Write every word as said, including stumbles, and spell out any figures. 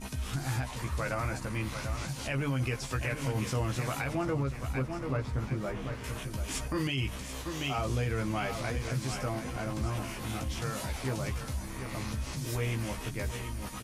I have to be quite honest. I mean, everyone gets forgetful and so on and so forth. I wonder what what life's going to be like for me, for me uh, later in life. I, I just don't. I don't know. I'm not sure. I feel like I'm way more forgetful.